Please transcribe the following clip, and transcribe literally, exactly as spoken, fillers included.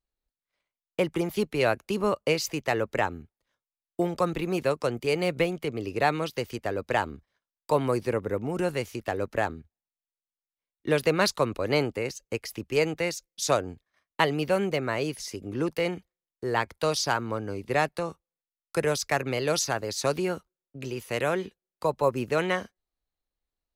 El principio activo es citalopram. Un comprimido contiene veinte miligramos de citalopram, como hidrobromuro de citalopram. Los demás componentes excipientes son almidón de maíz sin gluten, lactosa monohidrato, croscarmelosa de sodio, glicerol, copovidona,